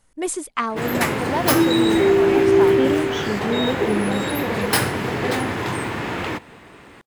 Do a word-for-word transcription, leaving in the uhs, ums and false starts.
Missus Allen left a letter for me.